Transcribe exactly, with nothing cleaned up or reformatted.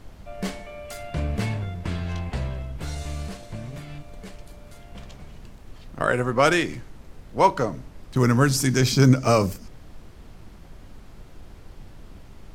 All right, everybody, welcome to an emergency edition of